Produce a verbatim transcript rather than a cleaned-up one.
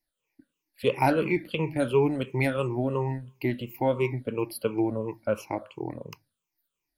Für alle übrigen Personen mit mehreren Wohnungen gilt die vorwiegend benutzte Wohnung als Hauptwohnung.